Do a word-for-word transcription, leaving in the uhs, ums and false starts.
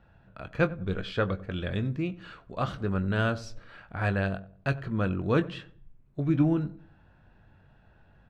أكبر الشبكة اللي عندي وأخدم الناس على أكمل وجه وبدون